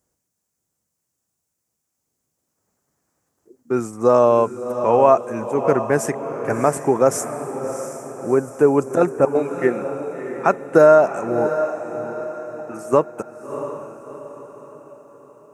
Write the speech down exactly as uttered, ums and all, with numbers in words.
بالظبط. هو الجوكر ماسك، كان ماسكه غسل. والت... والتالتة ممكن حتى و... بالظبط.